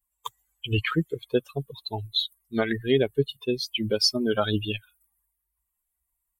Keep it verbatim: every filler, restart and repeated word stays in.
Les crues peuvent être importantes, malgré la petitesse du bassin de la rivière.